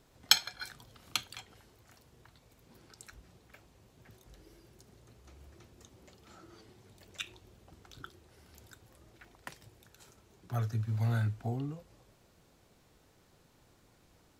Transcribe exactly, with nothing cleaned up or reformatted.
Participan en el pollo.